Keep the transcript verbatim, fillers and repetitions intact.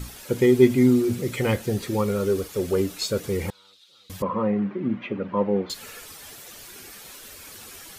but they, they do they connect into one another with the weights that they have behind each of the bubbles.